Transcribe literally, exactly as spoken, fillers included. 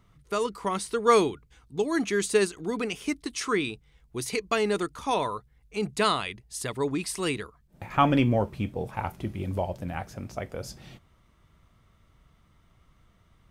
fell across the road. Loranger says Ruben hit the tree, was hit by another car, and died several weeks later. How many more people have to be involved in accidents like this?